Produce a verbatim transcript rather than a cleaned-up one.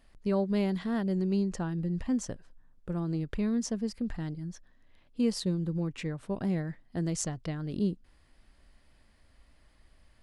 The old man had in the meantime been pensive, but on the appearance of his companions, he assumed a more cheerful air, and they sat down to eat.